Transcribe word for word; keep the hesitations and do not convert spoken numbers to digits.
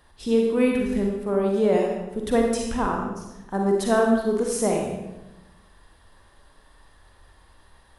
He agreed with him for a year for twenty pounds, and the terms were the same.